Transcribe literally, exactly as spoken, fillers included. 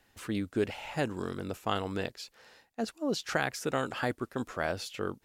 for you good headroom in the final mix, as well as tracks that aren't hyper-compressed or